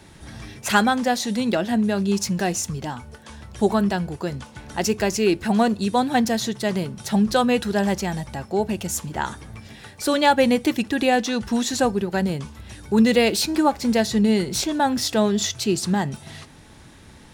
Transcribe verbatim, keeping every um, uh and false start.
사망자 수는 열한 명이 증가했습니다. 보건당국은 아직까지 병원 입원 환자 숫자는 정점에 도달하지 않았다고 밝혔습니다. 소냐 베네트 빅토리아주 부수석 의료관은 오늘의 신규 확진자 수는 실망스러운 수치이지만